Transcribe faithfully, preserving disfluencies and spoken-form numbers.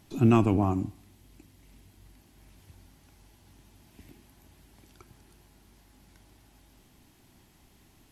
another one.